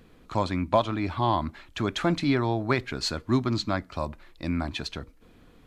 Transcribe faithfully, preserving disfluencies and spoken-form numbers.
causing bodily harm to a twenty-year-old waitress at Rubens nightclub in Manchester.